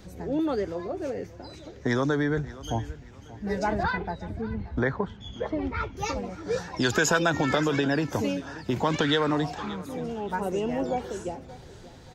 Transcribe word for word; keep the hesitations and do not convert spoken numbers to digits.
Uno de los dos debe de estar. ¿Y dónde viven? Oh. En el barrio de Santa Cecilia. ¿Lejos? Sí. ¿Y ustedes andan juntando el dinerito? Sí. ¿Y cuánto llevan ahorita? No sabemos ya.